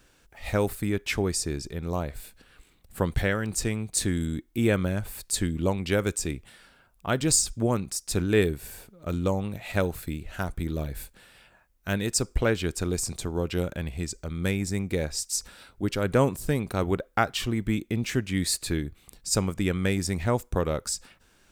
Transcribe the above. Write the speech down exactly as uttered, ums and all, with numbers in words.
healthier choices in life. From parenting to E M F to longevity, I just want to live a long, healthy, happy life. And it's a pleasure to listen to Roger and his amazing guests, which I don't think I would actually be introduced to some of the amazing health products